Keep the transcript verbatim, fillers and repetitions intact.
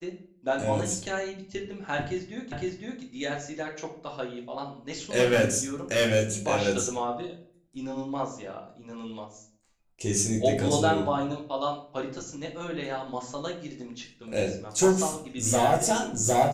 Ben ana Evet. hikayeyi bitirdim. Herkes diyor ki, herkes diyor ki D L C'ler çok daha iyi falan. Ne sunabilir Evet. diyorum. Evet. Bir Evet. başladım abi. İnanılmaz ya, inanılmaz. Kesinlikle O Blood and katılıyorum. Wine'ın falan haritası ne öyle ya? Masala girdim çıktım Evet. resmen. Çok Masal gibi bir yerde. zaten zaten